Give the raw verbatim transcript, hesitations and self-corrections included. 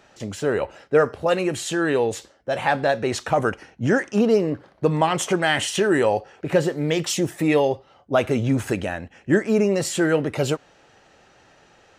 cereal. There are plenty of cereals that have that base covered. You're eating the Monster Mash cereal because it makes you feel like a youth again. You're eating this cereal because it